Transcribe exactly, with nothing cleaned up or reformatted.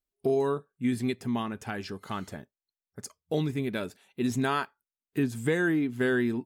or using it to monetize your content. That's the only thing it does. It is not, it is very, very